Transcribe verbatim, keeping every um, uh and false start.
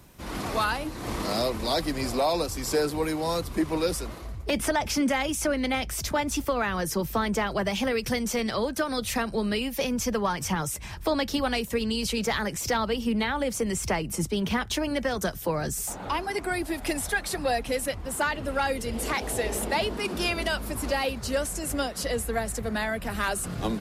Why? I don't like him. He's lawless. He says what he wants. People listen. It's election day, so in the next twenty-four hours, we'll find out whether Hillary Clinton or Donald Trump will move into the White House. Former Key one oh three newsreader Alex Darby, who now lives in the States, has been capturing the build-up for us. I'm with a group of construction workers at the side of the road in Texas. They've been gearing up for today just as much as the rest of America has. I'm